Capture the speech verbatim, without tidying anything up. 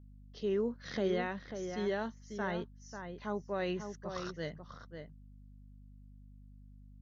Cyw, cheia, suo, saets, cowbois, gochdy.